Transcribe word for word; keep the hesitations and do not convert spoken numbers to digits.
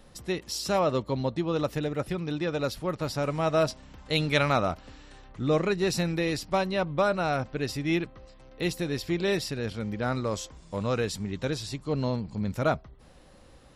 este sábado con motivo de la celebración del Día de las Fuerzas Armadas en Granada. Los Reyes de España van a presidir este desfile, se les rendirán los honores militares, así como comenzará